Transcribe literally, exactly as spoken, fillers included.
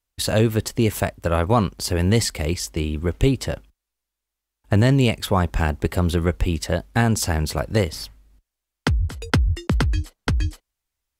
over to the effect that I want, so in this case the repeater. And then the X Y pad becomes a repeater and sounds like this.